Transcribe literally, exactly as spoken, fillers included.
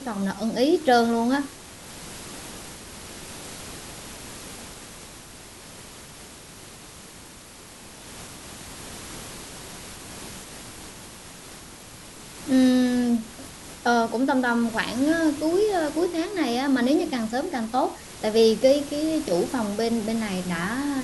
phần nào ưng ý trơn luôn á. Uhm, ờ, cũng tầm tầm khoảng cuối cuối tháng này á, mà nếu như càng sớm càng tốt, tại vì cái cái chủ phòng bên bên này đã